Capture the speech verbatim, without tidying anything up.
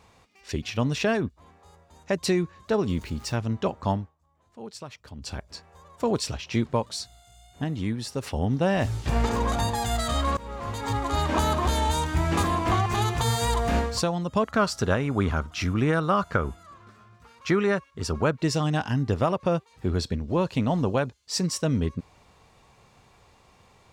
featured on the show. Head to wptavern.com forward slash contact forward slash jukebox and use the form there. So on the podcast today, we have Julia Larco. Julia is a web designer and developer who has been working on the web since the mid